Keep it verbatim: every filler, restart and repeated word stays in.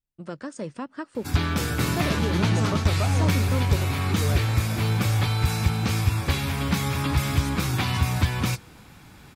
và các giải pháp khắc phục. Các đại biểu mong rằng sau thành công của